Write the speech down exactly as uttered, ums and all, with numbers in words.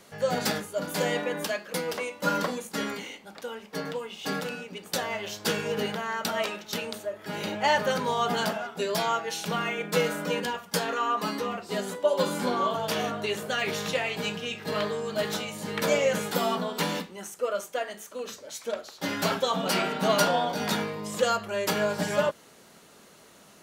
Дождь зацепит, закрутит, опустит, но только позже ты ведь знаешь, дыры на моих джинсах. Это мода, ты ловишь мои песни на втором аккорде с полуслова. Ты знаешь, чайники к полуночи сильнее стонут. Мне скоро станет скучно, что ж, потом их дому. Все пройдет, все